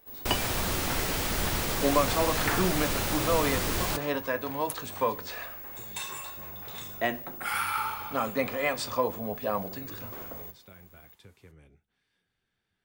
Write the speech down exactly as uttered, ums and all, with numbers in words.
Ondanks al het gedoe met het toernooi heeft het toch de hele tijd door mijn hoofd gespookt. En? Nou, ik denk er ernstig over om op je aanbod in te gaan.